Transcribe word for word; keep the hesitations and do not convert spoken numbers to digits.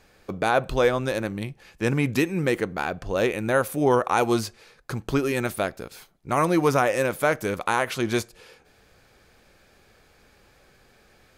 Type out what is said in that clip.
a bad play on the enemy. The enemy didn't make a bad play, and therefore I was completely ineffective. Not only was I ineffective, I actually just